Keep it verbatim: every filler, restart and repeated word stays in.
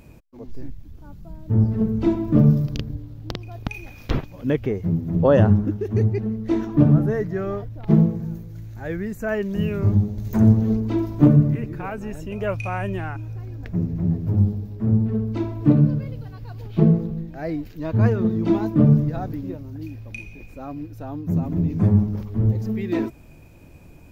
Kote. Neke. Oya. Mazejo. I wish I knew. Hii kazi singefanya. Ai, Nyakayo, you must be having some some some experience.